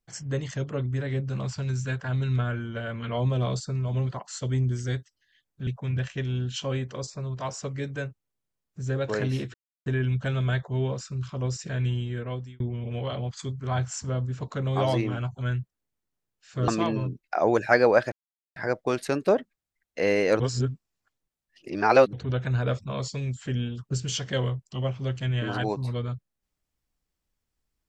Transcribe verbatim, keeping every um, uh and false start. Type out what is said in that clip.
بس اداني خبرة كبيرة جدا أصلا إزاي أتعامل مع ال- مع العملاء، أصلا العملاء متعصبين بالذات، اللي يكون داخل شايط أصلا ومتعصب جدا، إزاي بقى تخليه كويس. يقفل المكالمة معاك وهو أصلا خلاص يعني راضي ومبسوط، بالعكس بقى بيفكر إن هو يقعد عظيم. معانا كمان. فصعبة. من اول حاجه واخر حاجه بكول سنتر. آه، بص، على وده كان هدفنا أصلا في قسم الشكاوى، طبعا حضرتك يعني عارف مظبوط. الموضوع ده.